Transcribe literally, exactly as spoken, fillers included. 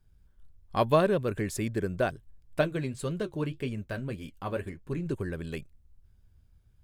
அவ்வாறு அவர்கள் செய்திருந்தால், தங்களின் சொந்த கோரிக்கையின் தன்மையை அவர்கள் புரிந்து கொள்ளவில்லை.